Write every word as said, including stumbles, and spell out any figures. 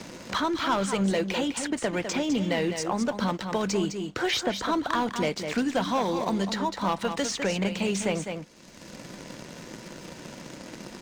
Pump housing locates with the retaining nodes on the pump body. Push the pump outlet through the hole on the top half of the strainer casing.